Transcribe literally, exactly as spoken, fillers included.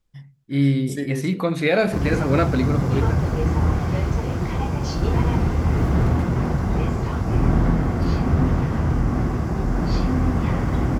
Y, y Sí, así, sí. ¿consideras que tienes alguna película favorita?